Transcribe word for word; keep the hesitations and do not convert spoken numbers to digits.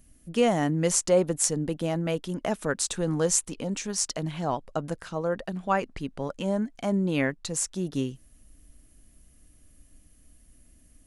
Again, Miss Davidson began making efforts to enlist the interest and help of the colored and white people in and near Tuskegee.